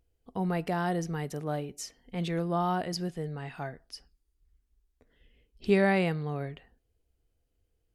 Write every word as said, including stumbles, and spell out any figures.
O my God is my delight, and your law is within my heart. Here I am, Lord.